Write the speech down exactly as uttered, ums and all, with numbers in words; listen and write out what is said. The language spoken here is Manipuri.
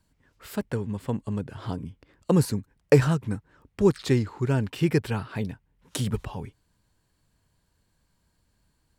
ꯐꯠꯇꯕ ꯃꯐꯝ ꯑꯃꯗ ꯍꯥꯡꯉꯤ ꯑꯃꯁꯨꯡ ꯑꯩꯍꯥꯛꯅ ꯄꯣꯠ-ꯆꯩ ꯍꯨꯔꯥꯟꯈꯤꯒꯗ꯭ꯔꯥ ꯍꯥꯏꯅ ꯀꯤꯕ ꯐꯥꯎꯏ ꯫